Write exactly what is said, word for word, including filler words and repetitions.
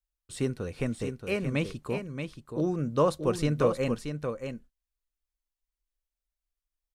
ciento de gente en, de gente México, en México, un dos por ciento, un dos por ciento en, en